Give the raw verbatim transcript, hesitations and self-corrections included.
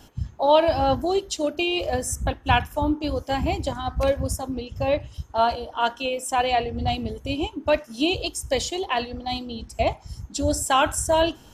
और वो एक छोटे प्लेटफॉर्म पे होता है जहाँ पर वो सब मिलकर आके सारे एल्यूमिनाई मिलते हैं। बट ये एक स्पेशल एल्यूमिनाई मीट है जो साठ साल